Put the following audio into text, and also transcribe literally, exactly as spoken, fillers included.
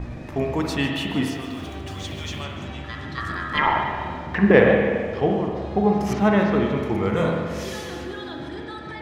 봄꽃이 피고 있어도 좀 조심조심하는 분위기. 근데 더울 혹은 부산에서 요즘 보면은